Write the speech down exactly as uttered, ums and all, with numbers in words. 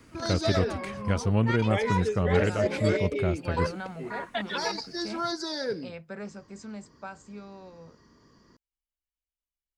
Krásny dotyk. Ja som Ondrej Macko, dneska máme redakčný podcast. Tak es...